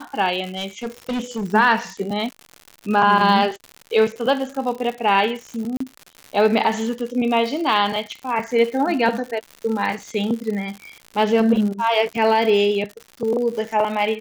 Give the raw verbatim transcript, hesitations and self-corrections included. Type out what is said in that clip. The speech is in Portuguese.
praia, né? Se eu precisasse, né? Mas eu, toda vez que eu vou pra praia, assim, eu, às vezes eu tento me imaginar, né? Tipo, ah, seria tão legal estar perto do mar sempre, né? Mas eu penso, ai, aquela areia por tudo, aquela maresia,